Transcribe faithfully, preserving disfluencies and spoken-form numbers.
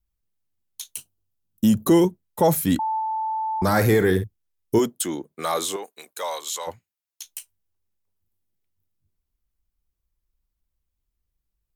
Iko kọfị n'ahịrị otu n'azụ nke ọzọ.